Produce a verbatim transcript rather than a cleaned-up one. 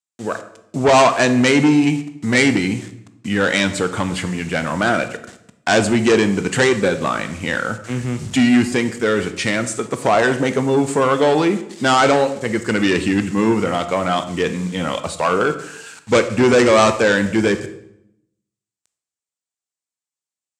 Right. Well, and maybe, maybe your answer comes from your general manager. As we get into the trade deadline here, mm-hmm. do you think there's a chance that the Flyers make a move for a goalie? Now, I don't think it's going to be a huge move. They're not going out and getting, you know, a starter. But do they go out there and do they